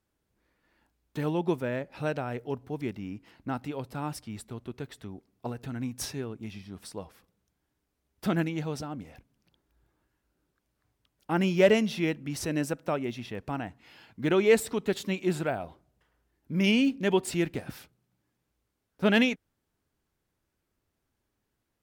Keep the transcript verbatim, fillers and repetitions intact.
Teologové hledají odpovědi na ty otázky z tohoto textu, ale to není cíl Ježíšův slov. To není jeho záměr. Ani jeden Žid by se nezeptal Ježíše, Pane, kdo je skutečný Izrael? My nebo církev? To není